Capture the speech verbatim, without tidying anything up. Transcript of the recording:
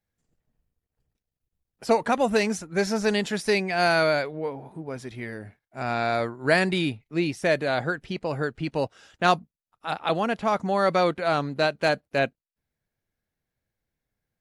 So a couple things. This is an interesting, uh, whoa, who was it here? Uh, Randy Lee said, uh, hurt people, hurt people. Now, I, I want to talk more about um, that, that, that